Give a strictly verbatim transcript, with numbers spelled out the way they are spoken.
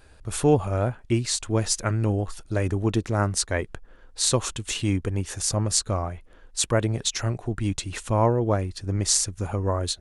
Before her, east, west and north, lay the wooded landscape, soft of hue beneath a summer sky, spreading its tranquil beauty far away to the mists of the horizon.